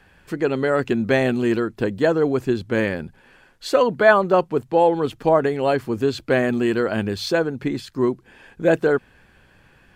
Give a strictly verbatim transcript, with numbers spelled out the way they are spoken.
African-American band leader, together with his band. So bound up with Balmer's partying life with this band leader and his seven-piece group that their